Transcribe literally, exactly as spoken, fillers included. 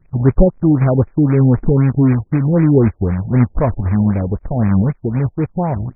The detective had a feeling akin to humiliation when profiting by the kindness of Mister Thomas.